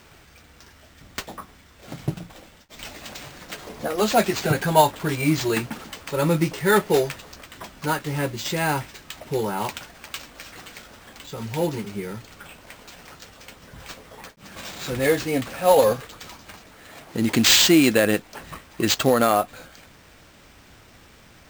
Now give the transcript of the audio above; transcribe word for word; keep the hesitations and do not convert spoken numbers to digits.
Now it looks like it's going to come off pretty easily, but I'm going to be careful not to have the shaft pull out. So I'm holding it here. So there's the impeller, and you can see that it is torn up.